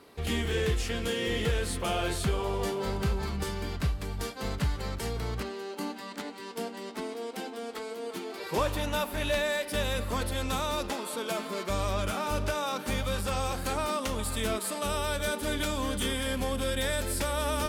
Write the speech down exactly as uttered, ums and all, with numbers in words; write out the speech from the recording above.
И вечные спасем. Хоть и на флейте, хоть и на гуслях, в городах и в захолустьях славят люди мудреца.